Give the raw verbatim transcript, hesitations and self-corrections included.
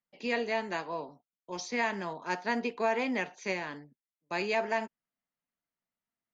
Ekialdean dago, Ozeano Atlantikoaren ertzean, Bahia Blanca ibaiaren hegoaldean.